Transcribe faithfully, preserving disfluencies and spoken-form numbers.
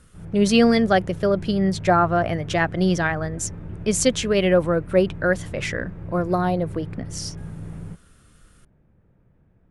New Zealand, like the Philippines, Java, and the Japanese islands, is situated over a great earth fissure, or line of weakness.